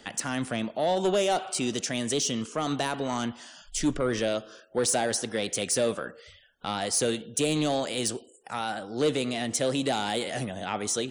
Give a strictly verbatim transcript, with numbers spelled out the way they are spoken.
that time frame all the way up to the transition from Babylon to Persia, where Cyrus the Great takes over. Uh, so Daniel is uh, living until he died, obviously,